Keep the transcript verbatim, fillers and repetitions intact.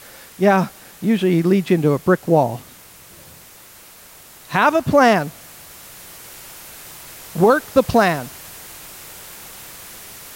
Yeah, usually he leads you into a brick wall. Have a plan. Work the plan.